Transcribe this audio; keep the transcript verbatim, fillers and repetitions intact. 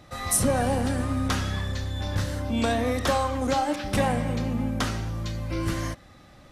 เธอไม่ต้องรักกัน